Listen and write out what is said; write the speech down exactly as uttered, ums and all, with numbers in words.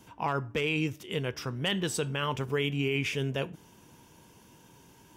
are bathed in a tremendous amount of radiation that